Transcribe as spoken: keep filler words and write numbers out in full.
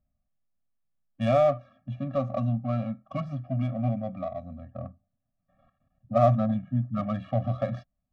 Ja, ich finde das, also mein größtes Problem auch noch immer Blasen, Digga. Blasen an den Füßen, wenn man nicht vorbereitet